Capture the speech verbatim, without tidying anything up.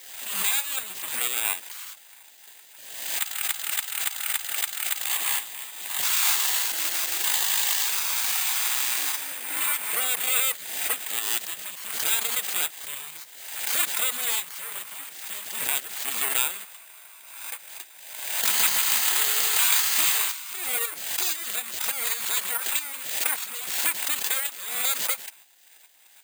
Personal